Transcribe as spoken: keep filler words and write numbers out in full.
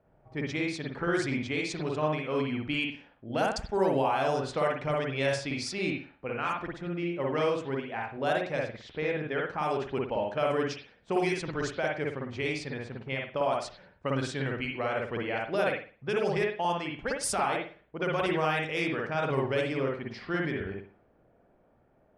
to Jason Kersey. Jason was on the O U beat, left for a while and started covering the S E C, but an opportunity arose where The Athletic has expanded their college football coverage. So we'll get some perspective from Jason and some camp thoughts from the Sooner beat writer for The Athletic. Then we'll hit on the print side with our buddy Ryan Aber, kind of a regular contributor.